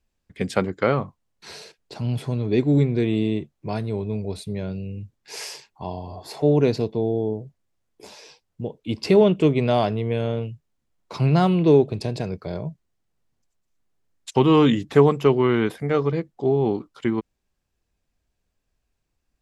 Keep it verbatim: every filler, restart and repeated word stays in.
괜찮을까요? 장소는 외국인들이 많이 오는 곳이면, 어, 서울에서도 뭐 이태원 쪽이나 아니면 강남도 괜찮지 않을까요? 저도 이태원 쪽을 생각을 했고, 그리고